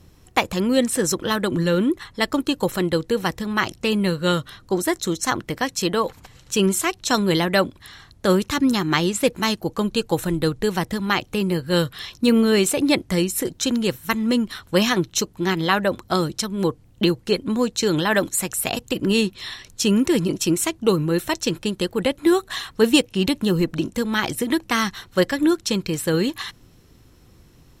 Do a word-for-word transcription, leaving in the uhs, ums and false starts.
Tại Thái Nguyên, sử dụng lao động lớn là Công ty Cổ phần Đầu tư và Thương mại tê en giê cũng rất chú trọng tới các chế độ, chính sách cho người lao động. Tới thăm nhà máy dệt may của Công ty Cổ phần Đầu tư và Thương mại tê en giê, nhiều người sẽ nhận thấy sự chuyên nghiệp văn minh với hàng chục ngàn lao động ở trong một điều kiện môi trường lao động sạch sẽ, tiện nghi. Chính từ những chính sách đổi mới phát triển kinh tế của đất nước, với việc ký được nhiều hiệp định thương mại giữa nước ta với các nước trên thế giới,